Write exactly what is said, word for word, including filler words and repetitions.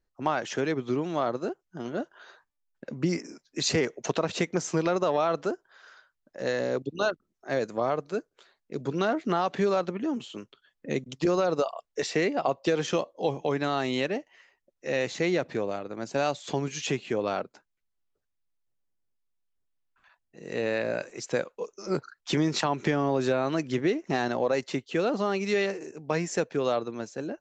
Ama şöyle bir durum vardı. Kanka. Bir şey fotoğraf çekme sınırları da vardı. Ee, bunlar evet vardı. E, bunlar ne yapıyorlardı biliyor musun? E, gidiyorlardı e, şey at yarışı o- oynanan yere e, şey yapıyorlardı. Mesela sonucu çekiyorlardı. E, işte o- kimin şampiyon olacağını gibi yani orayı çekiyorlar. Sonra gidiyor bahis yapıyorlardı mesela.